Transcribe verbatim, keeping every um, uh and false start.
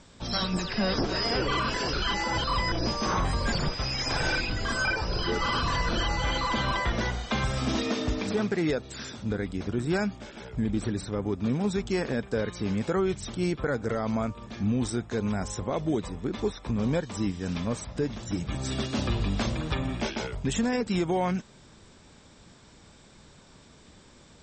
From the coast. Всем привет, дорогие друзья, любители свободной музыки. Это Артемий Троицкий, программа «Музыка на свободе», выпуск номер девяносто девять. Начинает его